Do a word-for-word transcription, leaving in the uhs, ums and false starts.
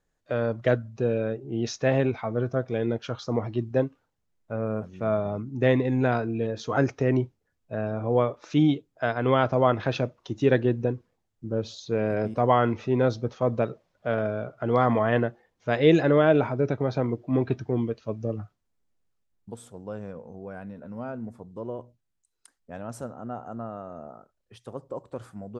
آه، بجد آه، يستاهل حضرتك لأنك شخص طموح جدا. آه، فده ينقلنا لسؤال تاني. آه، هو في آه، أنواع طبعا خشب كتيرة جدا، بس آه، أكيد. طبعا في ناس بتفضل آه، أنواع معينة. فإيه الأنواع اللي حضرتك مثلا بك- ممكن تكون بتفضلها؟ بص والله هو يعني الانواع المفضله، يعني مثلا انا انا اشتغلت اكتر في موضوع